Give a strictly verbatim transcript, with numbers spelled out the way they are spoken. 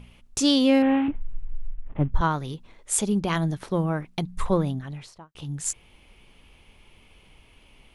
"Dear," said Polly, sitting down on the floor and pulling on her stockings.